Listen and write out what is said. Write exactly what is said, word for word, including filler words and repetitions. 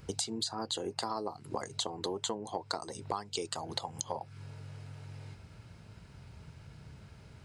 喺尖沙咀加蘭圍撞到中學隔離班嘅舊同學